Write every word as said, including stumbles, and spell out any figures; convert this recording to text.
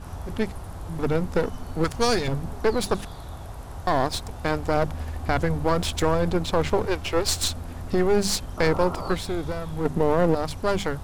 it became evident that with William, it was the cost, and that, having once joined in social interests, he was able to pursue them with more or less pleasure.